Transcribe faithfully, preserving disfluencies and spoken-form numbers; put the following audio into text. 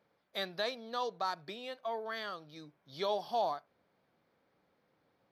And they know by being around you, your heart